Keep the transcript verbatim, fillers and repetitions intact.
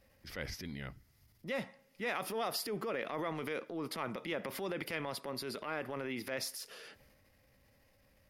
Fest, didn't you? Yeah. Yeah, I've, well, I've still got it. I run with it all the time. But yeah, before they became our sponsors, I had one of these vests.